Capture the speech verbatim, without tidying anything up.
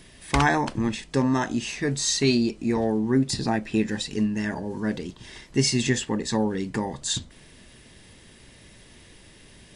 file, and once you've done that, you should see your router's I P address in there already. This is just what it's already got.